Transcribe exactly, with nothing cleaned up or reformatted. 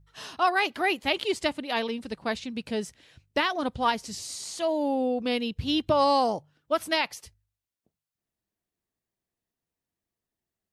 All right, great. Thank you, Stephanie Eileen, for the question, because that one applies to so many people. What's next?